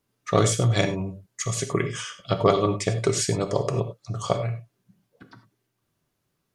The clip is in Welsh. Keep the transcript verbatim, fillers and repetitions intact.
Rois fy mhen dros y gwrych a gwelwn Titus sy'n y bobl yn chwarae.